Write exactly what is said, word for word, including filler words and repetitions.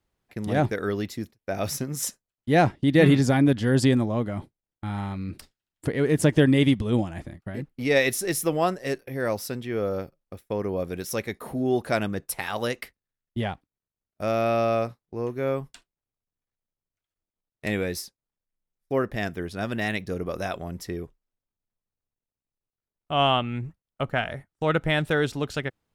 in like yeah. the early two thousands. Yeah, he did. Hmm. He designed the jersey and the logo. Um, it's like their navy blue one, I think, right? Yeah, it's it's the one. It, here, I'll send you a, a photo of it. It's like a cool kind of metallic. Yeah. Uh, logo. Anyways, Florida Panthers. And I have an anecdote about that one too. Um. Okay. Florida Panthers looks like a